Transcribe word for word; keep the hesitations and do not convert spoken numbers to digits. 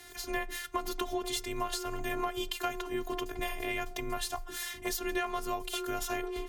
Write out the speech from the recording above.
ですね、まあ、ずっと放置していましたので、まあ、いい機会ということでね、えー、やってみました。えー、それではまずはお聞きください。